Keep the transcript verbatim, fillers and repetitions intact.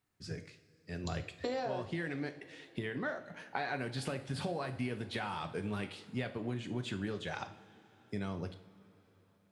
music. And like, yeah. well, here in Amer- here in America, I, I don't know, just like this whole idea of the job and like, yeah, but what's your, what's your real job? You know, like